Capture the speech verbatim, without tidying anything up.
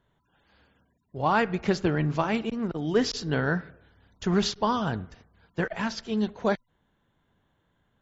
Why? Because they're inviting the listener to respond. They're asking a question.